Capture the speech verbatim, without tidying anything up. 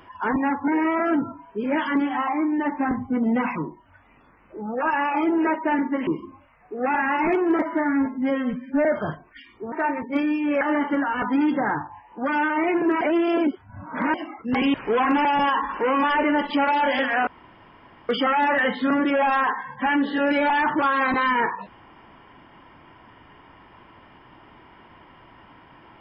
أن نكون يعني أئمة في النحو وأئمة في الحديث وأئمة في الفقه وتنزيل العقيدة وأئمة وما ومعرفة شرائع العرب وشوارع سوريا هم سوريا أخوانا